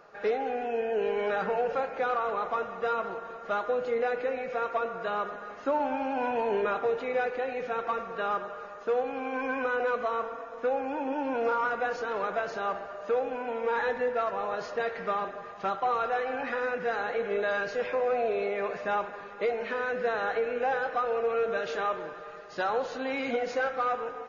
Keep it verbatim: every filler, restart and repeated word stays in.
إنه فكر وقدر فقتل كيف قدر ثم قتل كيف قدر ثم نظر ثم عبس وبسر ثم أدبر واستكبر فقال إن هذا إلا سحر يؤثر إن هذا إلا قول البشر سأصليه سقر.